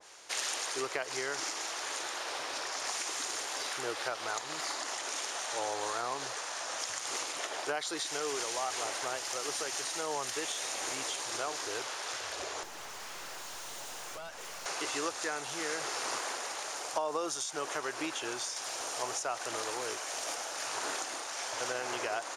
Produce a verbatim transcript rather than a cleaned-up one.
If you look out here, snow-capped mountains all around. It actually snowed a lot last night, but it looks like the snow on this beach melted. But if you look down here, all those are snow-covered beaches on the south end of the lake. And then you got